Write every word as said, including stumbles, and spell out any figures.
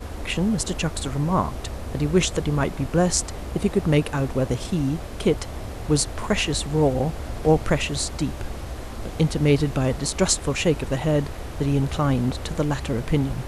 Mister Chuckster remarked that he wished that he might be blessed if he could make out whether he, Kit, was precious raw or precious deep, but intimated by a distrustful shake of the head that he inclined to the latter opinion.